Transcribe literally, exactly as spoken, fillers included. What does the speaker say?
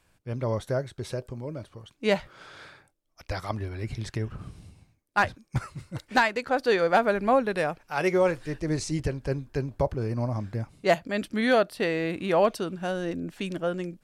hvem der var stærkest besat på målmandsposten. Ja. Og der ramte det vel ikke helt skævt. Nej, Nej det kostede jo i hvert fald et mål, det der. Nej, det gjorde det. Det, det vil sige, den, den, den boblede ind under ham der. Ja, mens Myhre til, i overtiden havde en fin redning